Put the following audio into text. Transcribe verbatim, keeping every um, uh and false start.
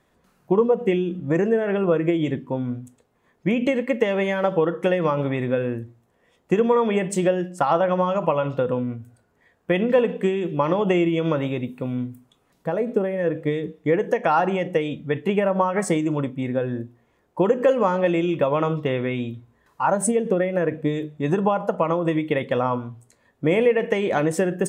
குடும்பத்தில் விருந்தினர்கள் வருகை இருக்கும். வீட்டிற்கு தேவையான பொருட்களை வாங்குவீர்கள். திருமண முயற்சிகள் சாதகமாக பலன் தரும். பெண்களுக்கு மனோதைரியம் அதிகரிக்கும். கலைத்துறையினருக்கு எடுத்த காரியத்தை வெற்றிகரமாக செய்து முடிப்பீர்கள். கொடுக்கல் வாங்கலில் கவனம் தேவை. அரசியல் துறையினருக்கு எதிர்பார்த்த பண உதவி கிடைக்கலாம். மேலிடத்தை அனுசரித்து